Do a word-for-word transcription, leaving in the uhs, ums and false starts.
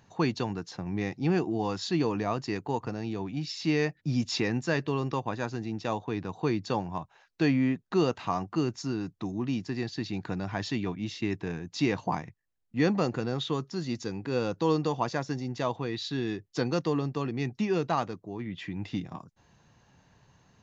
会众的层面，因为我是有了解过，可能有一些以前在多伦多华夏圣经教会的会众哈，对于各堂各自独立这件事情，可能还是有一些的介怀。原本可能说自己整个多伦多华夏圣经教会是整个多伦多里面第二大的国语群体啊。